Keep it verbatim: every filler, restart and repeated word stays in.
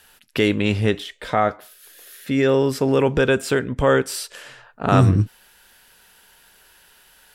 gave me Hitchcock feels a little bit at certain parts. Um, mm-hmm.